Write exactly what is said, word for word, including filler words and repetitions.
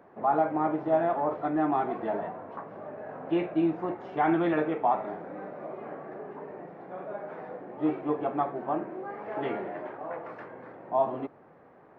बालक महाविद्यालय और कन्या महाविद्यालय के तीन सौ छियानवे लड़के पात्र हैं जो जो कि अपना कूपन ले गए और उन्हें